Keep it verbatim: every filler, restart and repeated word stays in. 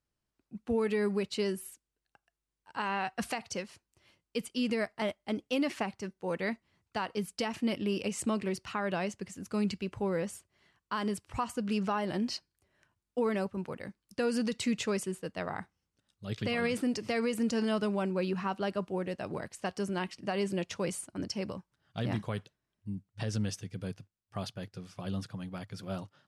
border which is uh, effective. It's either a, an ineffective border that is definitely a smuggler's paradise because it's going to be porous and is possibly violent, or an open border. Those are the two choices that there are. Likely there violent. isn't there isn't another one where you have like a border that works. That doesn't actually that isn't a choice on the table. I'd yeah. be quite pessimistic about the prospect of violence coming back as well.